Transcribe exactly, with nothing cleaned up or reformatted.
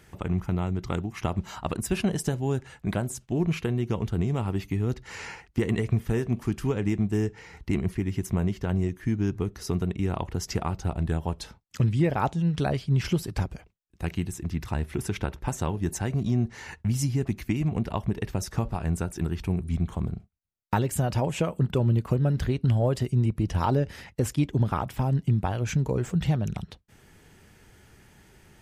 Bei einem Kanal mit drei Buchstaben. Aber inzwischen ist er wohl ein ganz bodenständiger Unternehmer, habe ich gehört. Wer in Eggenfelden Kultur erleben will, dem empfehle ich jetzt mal nicht Daniel Kübelböck, sondern eher auch das Theater an der Rott. Und wir radeln gleich in die Schlussetappe. Da geht es in die Drei-Flüsse-Stadt Passau. Wir zeigen Ihnen, wie Sie hier bequem und auch mit etwas Körpereinsatz in Richtung Wien kommen. Alexander Tauscher und Dominik Kollmann treten heute in die Betale. Es geht um Radfahren im bayerischen Golf- und Thermenland.